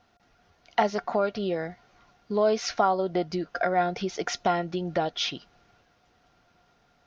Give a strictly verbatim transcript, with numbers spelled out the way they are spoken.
As a courtier, Lois followed the Duke around his expanding duchy.